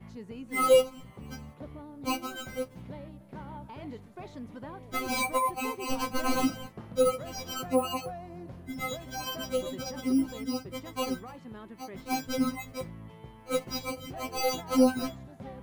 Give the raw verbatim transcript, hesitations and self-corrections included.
is easy. Clip on, play car, and it freshens without feeling. It's adjustable beds for just the right amount of freshness.